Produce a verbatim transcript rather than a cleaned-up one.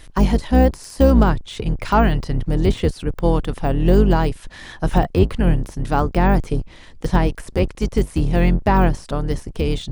I had heard so much in current and malicious report of her low life, of her ignorance and vulgarity, that I expected to see her embarrassed on this occasion.